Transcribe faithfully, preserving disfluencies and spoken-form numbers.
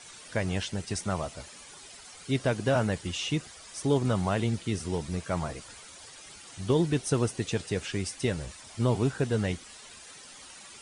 Конечно, тесновато. И тогда она пищит, словно маленький злобный комарик. Долбится в осточертевшие стены, но выхода найти